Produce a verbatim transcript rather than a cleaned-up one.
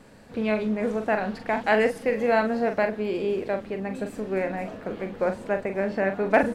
opinią innych Złota Rączka, ale stwierdziłam, że Barbie i Rob jednak zasługuje na jakikolwiek głos, dlatego że był bardzo